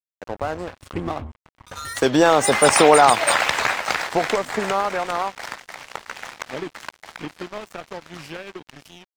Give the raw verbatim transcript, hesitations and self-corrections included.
campagne, Frima. C'est bien cette façon-là. Pourquoi Frima, Bernard? Les, les Frima, ça apporte du gel, du gym.